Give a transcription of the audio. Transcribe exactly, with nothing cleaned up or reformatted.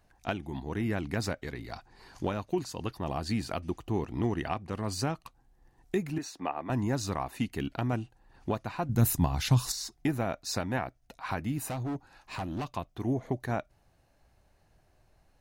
الجمهورية الجزائرية. ويقول صديقنا العزيز الدكتور نوري عبد الرزاق: اجلس مع من يزرع فيك الأمل، وتحدث مع شخص إذا سمعت حديثه حلقت روحك